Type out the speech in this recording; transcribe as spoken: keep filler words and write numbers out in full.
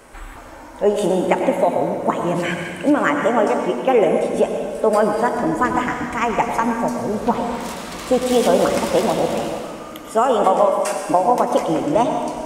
我以前入啲貨好貴啊嘛，咁啊賣俾我一月一兩次啫，到我而家同翻得行街入新貨好貴，即係之所以賣得俾我好平，所以我個我嗰個職員咧。